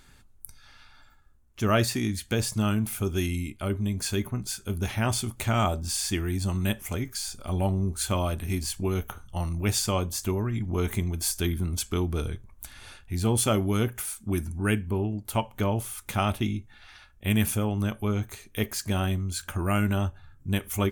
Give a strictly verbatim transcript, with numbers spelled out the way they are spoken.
Geraci is best known for the opening sequence of the House of Cards series on Netflix, alongside his work on West Side Story, working with Steven Spielberg. He's also worked with Red Bull, Topgolf, Karty, N F L Network, X Games, Corona, Netflix,